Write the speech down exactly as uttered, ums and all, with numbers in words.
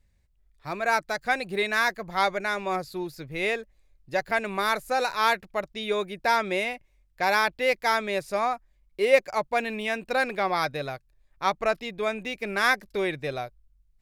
हमरा तखन घृणाक भावना महसूस भेल जखन मार्शल आर्ट प्रतियोगितामे कराटेकामेसँ एक अपन नियन्त्रण गमा देलक आ प्रतिद्वन्द्वीक नाक तोड़ि देलक।